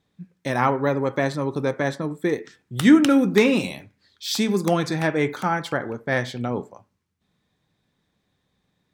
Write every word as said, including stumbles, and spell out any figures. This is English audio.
and I would rather wear Fashion Nova because that Fashion Nova fit. You knew then she was going to have a contract with Fashion Nova.